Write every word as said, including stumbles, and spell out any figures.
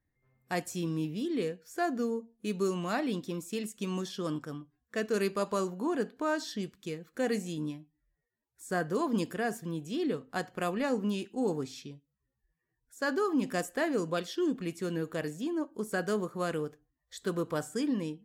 А Тимми Вилли в саду и был маленьким сельским мышонком, который попал в город по ошибке в корзине. Садовник раз в неделю отправлял в ней овощи. Садовник оставил большую плетеную корзину у садовых ворот, чтобы посыльный